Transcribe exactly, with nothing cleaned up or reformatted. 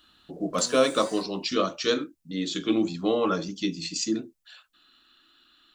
Beaucoup. Parce qu'avec la conjoncture actuelle et ce que nous vivons, la vie qui est difficile,